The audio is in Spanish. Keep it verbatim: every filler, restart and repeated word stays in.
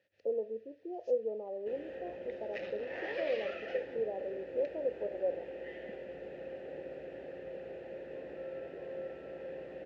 El edificio es de nave única y característico de la arquitectura religiosa de posguerra.